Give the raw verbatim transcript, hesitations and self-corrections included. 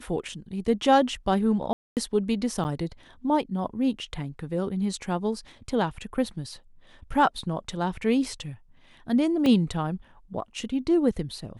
Fortunately, the judge by whom all this would be decided might not reach Tankerville in his travels till after Christmas, perhaps not till after Easter, and in the meantime what should he do with himself?